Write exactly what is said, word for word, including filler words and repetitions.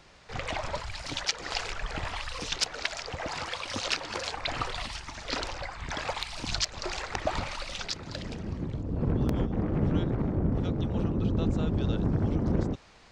Плывем уже, никак не можем дождаться обеда. Не можем просто